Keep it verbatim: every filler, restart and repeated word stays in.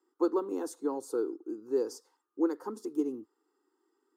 But let me ask you also this. When it comes to getting